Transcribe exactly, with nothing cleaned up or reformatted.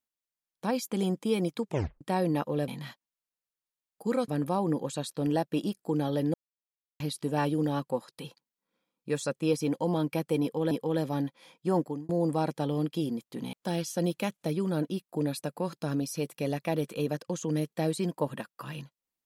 Taistelin tieni tupon täynnä olevana. Kurovan vaunuosaston läpi ikkunalle no- lähestyvää junaa kohti, jossa tiesin oman käteni ole- olevan jonkun muun vartaloon kiinnittyneen. Taessani kättä junan ikkunasta kohtaamishetkellä kädet eivät osuneet täysin kohdakkain.